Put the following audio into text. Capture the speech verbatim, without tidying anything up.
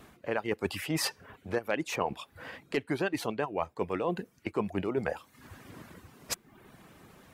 est l'arrière-petit-fils d'un valet de chambre. Quelques-uns descendent d'un roi, comme Hollande et comme Bruno Le Maire.